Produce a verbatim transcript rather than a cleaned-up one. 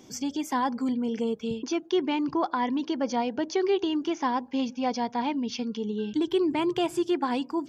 दूसरे के साथ घुल मिल गए थे, जबकि बेन को आर्मी के बजाय बच्चों की टीम के साथ भेज दिया जाता है मिशन के लिए। लेकिन बेन कैसी के भाई को